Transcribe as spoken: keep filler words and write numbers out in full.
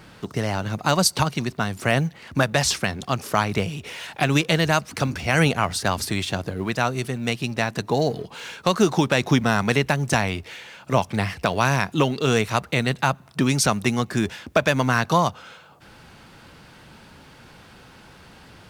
สุกที่แล้วนะครับ I was talking with my friend my best friend on Friday and we ended up comparing ourselves to each other without even making that the goal ก็คือคุยไปคุยมาไม่ได้ตั้งใจหรอกนะแต่ว่าลงเอยครับ ended up doing something ก็คือไปไปมาๆก็